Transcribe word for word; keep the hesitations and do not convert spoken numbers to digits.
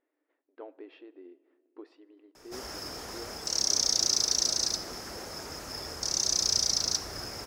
d'empêcher des possibilités.